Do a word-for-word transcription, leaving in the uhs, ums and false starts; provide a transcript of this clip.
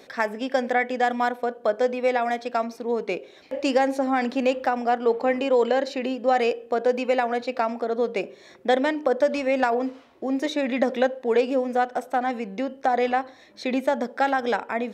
खाजगी कंत्राटीदार मार्फत पतदिवे लावण्याचे काम सुरू होते। तिघांसह आणखीन एक कामगार लोखंडी रोलर शिडीद्वारे पतदिवे लावण्याचे काम करत होते। दरम्यान पतदिवे लावून उंच शिडी ढकलत पुढे घेऊन जात असताना विद्युत तारेला शिडीचा धक्का लागला आणि